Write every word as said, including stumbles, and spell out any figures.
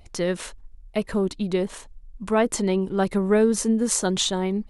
Tive, echoed Edith, brightening like a rose in the sunshine.